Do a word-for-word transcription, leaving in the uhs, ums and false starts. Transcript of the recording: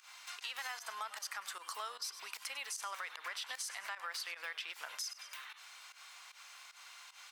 Even as the month has come to a close, we continue to celebrate the richness and diversity of their achievements.